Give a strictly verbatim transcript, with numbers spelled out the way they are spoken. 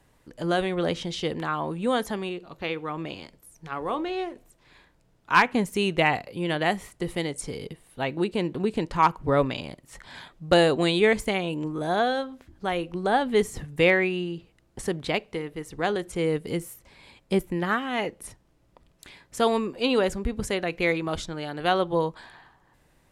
a loving relationship. Now, you want to tell me, okay, romance. Now, romance, I can see that, you know, that's definitive. Like, we can we can talk romance. But when you're saying love, like, love is very subjective. It's relative. It's it's not. So, when, anyways, when people say, like, they're emotionally unavailable,